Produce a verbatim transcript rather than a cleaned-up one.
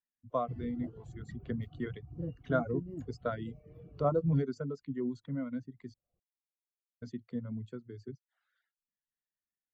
par de negocios y que me quiebre. Claro, está ahí. Todas las mujeres a las que yo busque me van a decir que sí, decir que no muchas veces.